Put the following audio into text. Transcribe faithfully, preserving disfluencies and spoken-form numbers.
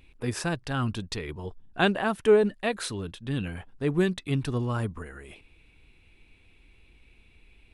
They sat down to table, and after an excellent dinner, they went into the library.